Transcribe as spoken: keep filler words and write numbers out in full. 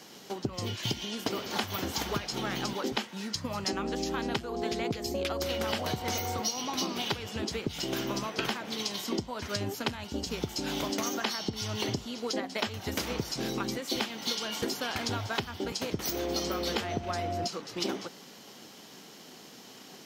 These lot just wanna swipe right and watch you porn, and I'm just trying to build a legacy. Okay, now what's the next? So more, my mum ain't raised no bitch. My mother had me in some corduroy and some Nike kicks. My father had me on the keyboard at the age of six. My sister influenced a certain love I have for hits. My brother likewise and hooked me up with